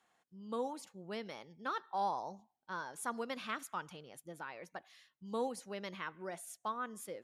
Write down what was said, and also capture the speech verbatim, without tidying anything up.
most women, not all, uh, some women have spontaneous desires, but most women have responsive